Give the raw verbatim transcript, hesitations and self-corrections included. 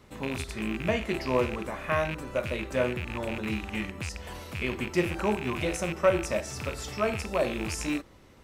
pupils to make a drawing with a hand that they don't normally use. It'll be difficult, you'll get some protests, but straight away you'll see